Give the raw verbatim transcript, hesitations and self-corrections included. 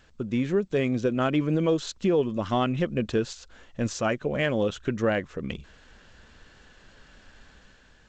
But these were things that not even the most skilled of the Han hypnotists and psychoanalysts could drag from me.